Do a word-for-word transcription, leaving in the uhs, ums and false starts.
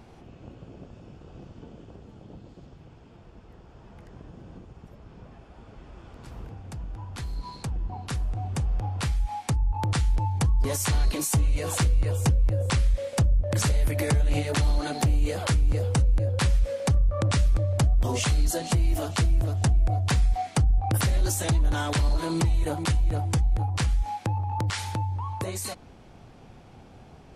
Yes, I can see you, cause every girl here wanna be ya. Oh, she's a diva, I feel the same and I wanna meet her. They say